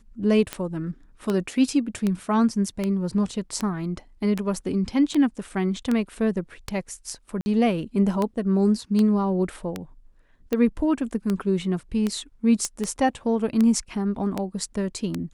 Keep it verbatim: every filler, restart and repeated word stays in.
late for them, for the treaty between France and Spain was not yet signed, and it was the intention of the French to make further pretexts for delay in the hope that Mons meanwhile would fall. The report of the conclusion of peace reached the stadtholder in his camp on August thirteenth,